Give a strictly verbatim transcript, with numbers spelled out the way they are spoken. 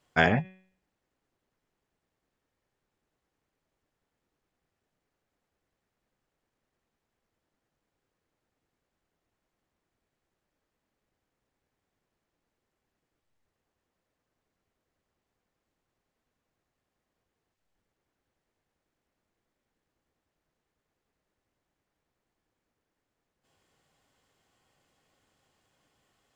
¿Eh?